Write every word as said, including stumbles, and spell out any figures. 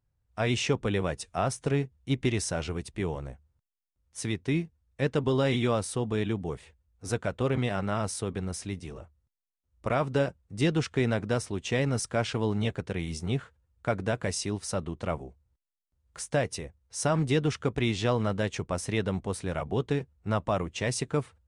А еще поливать астры и пересаживать пионы. Цветы – это была ее особая любовь, за которыми она особенно следила. Правда, дедушка иногда случайно скашивал некоторые из них, когда косил в саду траву. Кстати, сам дедушка приезжал на дачу по средам после работы на пару часиков